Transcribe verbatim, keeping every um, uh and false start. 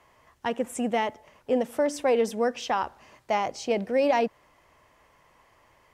I could see that in the first writer's workshop that she had great ideas.